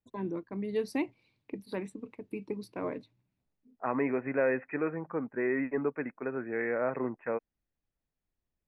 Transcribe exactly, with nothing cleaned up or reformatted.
Cuando a cambio yo sé que tú saliste porque a ti te gustaba ella. Amigos, y la vez que los encontré viendo películas así arrunchados,